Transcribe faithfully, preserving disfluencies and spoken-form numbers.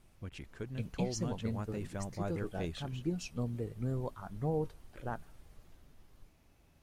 which you couldn't have told much of what they felt by their faces. Cambió su nombre de nuevo a Nord Rana.